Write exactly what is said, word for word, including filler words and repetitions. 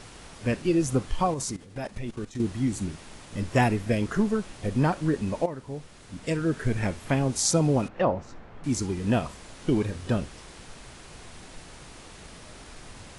that it is the policy of that paper to abuse me, and that if Vancouver had not written the article, the editor could have found someone else easily enough who would have done it.